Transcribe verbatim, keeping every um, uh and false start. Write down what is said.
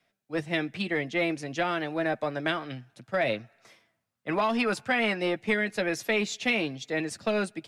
with him Peter and James and John and went up on the mountain to pray. And while he was praying, the appearance of his face changed, and his clothes became